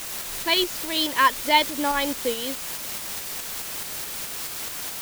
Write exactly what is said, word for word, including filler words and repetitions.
Play screen at Z nine, please.